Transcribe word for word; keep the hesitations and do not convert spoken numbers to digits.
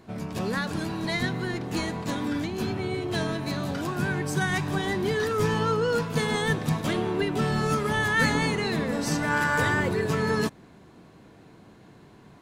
Well, I will never get the meaning of your words like when you wrote them, when we were writers. When we were